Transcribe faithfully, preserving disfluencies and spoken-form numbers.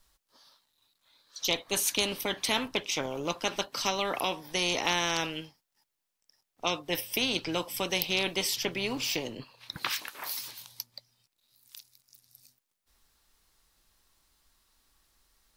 Check the skin for temperature. Look at the color of the um, of the feet. Look for the hair distribution.